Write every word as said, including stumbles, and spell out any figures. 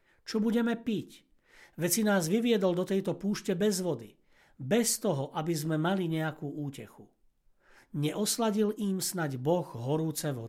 Čo budeme piť? Veď si nás vyviedol do tejto púšte bez vody, bez toho, aby sme mali nejakú útechu. Neosladil im snaď Boh horúce vody?